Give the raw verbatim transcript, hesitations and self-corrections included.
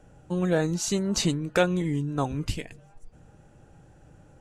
农人辛勤耕耘农田。